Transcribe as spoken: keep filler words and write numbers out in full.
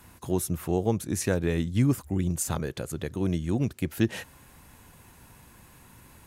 großen Forums ist ja der Youth Green Summit, also der grüne Jugendgipfel.